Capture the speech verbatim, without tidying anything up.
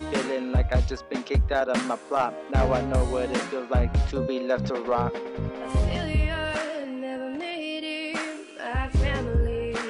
Feeling like I just been kicked out of my flop. Now I know what it feels like to be left to rot. A failure, never made it. My family